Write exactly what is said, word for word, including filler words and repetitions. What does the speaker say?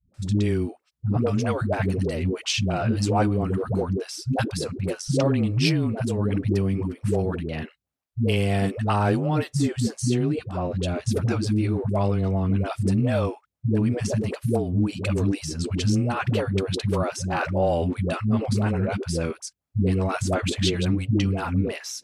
to do on Bones Network back in the day, which uh, is why we wanted to record this episode, because starting in June, that's what we're going to be doing moving forward again. And I wanted to sincerely apologize for those of you who were following along enough to know that we missed, I think, a full week of releases, which is not characteristic for us at all. We've done almost nine hundred episodes in the last five or six years, and we do not miss.